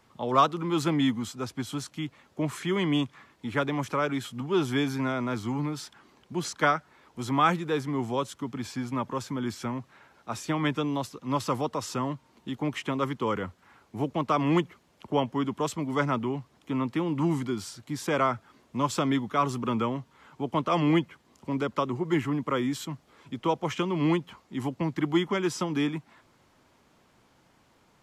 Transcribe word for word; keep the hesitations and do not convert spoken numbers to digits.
ao lado dos meus amigos, das pessoas que confiam em mim e já demonstraram isso duas vezes na, nas urnas, buscar os mais de dez mil votos que eu preciso na próxima eleição, assim aumentando nossa, nossa votação e conquistando a vitória. Vou contar muito com o apoio do próximo governador, que não tenho dúvidas que será nosso amigo Carlos Brandão. Vou contar muito com o deputado Rubem Júnior para isso e estou apostando muito e vou contribuir com a eleição dele